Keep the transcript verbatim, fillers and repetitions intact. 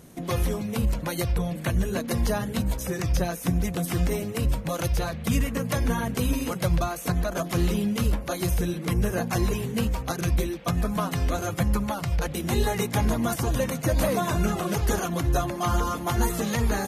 perfume நீ மயக்கும் கண்ணுல கஞ்சா நீ சிரிச்சா சிந்திடும் சிந்தே நீ மொரச்சா கீரிடும் கண்ணாடி உடம்பா சக்கர பள்ளி நீ வயசில் மின்னுற அள்ளி நீ அருகில் பக்கமா வர வெக்கமா அடி நில்லடி கண்ணம்மா சொல்லடி செல்லம்மா உனக்குற முத்தம்மா மனசில்